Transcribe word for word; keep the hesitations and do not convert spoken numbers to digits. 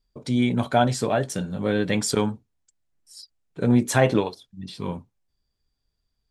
die noch gar nicht so alt sind, ne? Weil du denkst so, irgendwie zeitlos, nicht so.